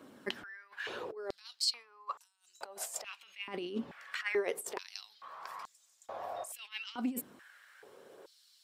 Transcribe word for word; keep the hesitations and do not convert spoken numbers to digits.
crew. We're about to um, go stop a baddie, pirate style. So I'm obviously